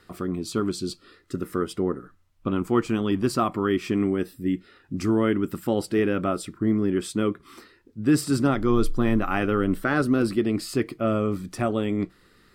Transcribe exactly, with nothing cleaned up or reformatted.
offering his services to the First Order. But unfortunately, this operation with the droid with the false data about Supreme Leader Snoke, this does not go as planned either, and Phasma is getting sick of telling